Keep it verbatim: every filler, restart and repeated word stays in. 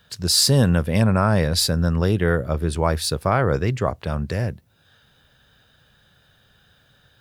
to the sin of Ananias and then later of his wife Sapphira, they dropped down dead.